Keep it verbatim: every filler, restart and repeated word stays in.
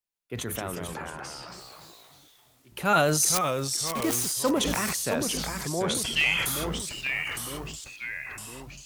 Get your Founders Pass. Because, because, because it gets so much access, so much access to more, to more, to more, to more.